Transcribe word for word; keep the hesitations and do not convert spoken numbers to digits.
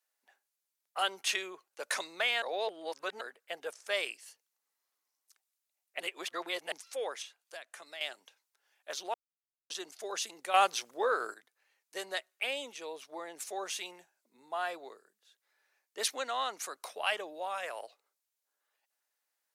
unto the command of the word and to faith. And it was we had to enforce that command. As long as I was enforcing God's word, then the angels were enforcing my words. This went on for quite a while.